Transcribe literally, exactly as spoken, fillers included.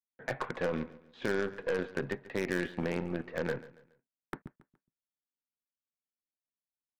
Equitum served as the dictator's main lieutenant.